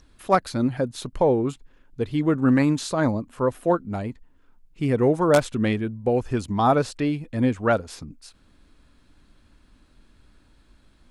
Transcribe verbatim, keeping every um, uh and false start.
Flexen had supposed that he would remain silent for a fortnight. He had overestimated both his modesty and his reticence.